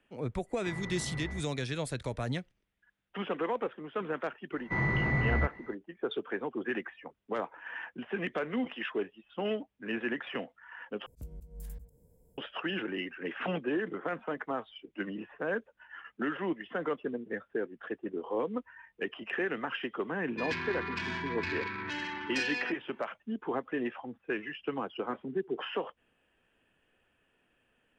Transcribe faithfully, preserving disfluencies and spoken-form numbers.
Pourquoi avez-vous décidé de vous engager dans cette campagne ? Tout simplement parce que nous sommes un parti politique. Et un parti politique, ça se présente aux élections. Voilà. Ce n'est pas nous qui choisissons les élections. Notre construit, je l'ai, je l'ai fondé le vingt-cinq mars deux mille sept, le jour du cinquantième anniversaire du traité de Rome, qui crée le marché commun et lançait la Constitution européenne. Et j'ai créé ce parti pour appeler les Français justement à se rassembler pour sortir